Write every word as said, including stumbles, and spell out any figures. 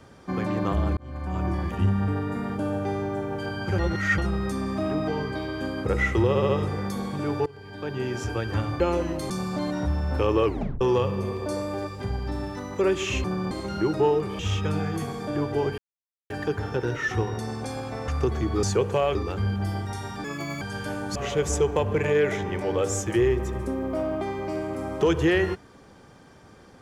поминание о любви. Прошла любовь, прошла любовь, по ней звонят колокола. Прощай, любовь, прощай, любовь, как хорошо, что ты был все так же. Все по-прежнему на свете. То день